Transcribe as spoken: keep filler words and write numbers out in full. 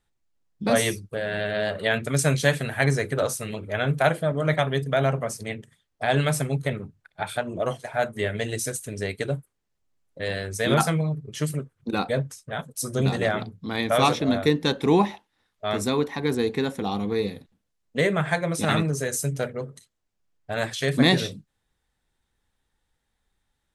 بس. طيب آه، يعني انت مثلا شايف ان حاجه زي كده اصلا ممكن، يعني انت عارف انا بقول لك عربيتي بقى لها اربع سنين، هل مثلا ممكن اخل اروح لحد يعمل لي سيستم زي كده؟ آه، زي لا مثلا بتشوف. لا بجد يعني تصدمني لا ليه يا لا عم؟ لا ما كنت عاوز ينفعش انك ابقى. انت تروح اه. تزود حاجة زي كده في العربية يعني. ليه؟ ما حاجه مثلا عامله يعني زي السنتر لوك، انا شايفها كده. ماشي.